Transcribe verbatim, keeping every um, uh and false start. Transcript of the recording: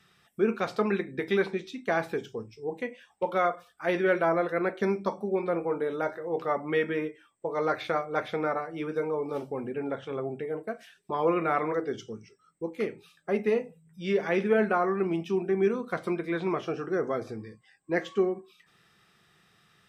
మీరు customer declaration ఇచ్చి cash తెచ్చుకోవచ్చు. ఓకే, ఒక ఐదు వేల డాలర్ల కన్నా కింద తక్కువ ఉందనుకోండి, ఒక మేబీ ఒక లక్ష లక్షన్నర ఈ విధంగా ఉందనుకోండి, రెండు లక్షల ఉంటే కనుక మామూలుగా నార్మల్గా తెచ్చుకోవచ్చు. ఓకే, అయితే ఈ ఐదు వేల డాలర్లు మించి ఉంటే మీరు కస్టమర్ డిక్లరేషన్ మస్ట్ అండ్ షుడ్గా ఇవ్వాల్సిందే. నెక్స్ట్